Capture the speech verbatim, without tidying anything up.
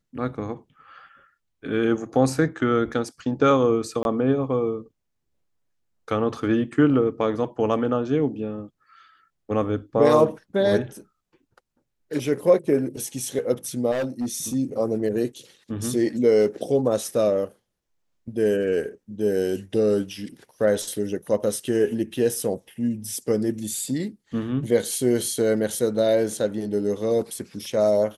D'accord. Et vous pensez que qu'un sprinter euh, sera meilleur euh, qu'un autre véhicule, euh, par exemple, pour l'aménager, ou bien vous n'avez Ben, pas... en Oui. fait, je crois que ce qui serait optimal ici en Amérique, Mhm. c'est le ProMaster de, de Dodge Chrysler, je crois, parce que les pièces sont plus disponibles ici Mhm. versus euh, Mercedes, ça vient de l'Europe, c'est plus cher.